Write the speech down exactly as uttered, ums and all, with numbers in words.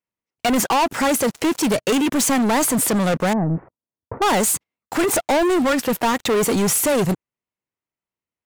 and is all priced at fifty to eighty percent less than similar brands. Plus, Quince only works with factories that use safe and